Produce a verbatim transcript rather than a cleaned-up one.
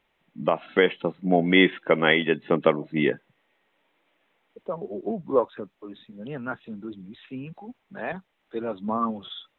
das festas momescas na ilha de Santa Luzia? Então, o, o Bloco Certo Paulistino nasceu em dois mil e cinco, né, pelas mãos